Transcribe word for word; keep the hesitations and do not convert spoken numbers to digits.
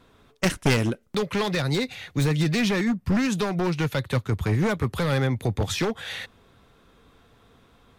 R T L. Donc l'an dernier, vous aviez déjà eu plus d'embauches de facteurs que prévu, à peu près dans les mêmes proportions.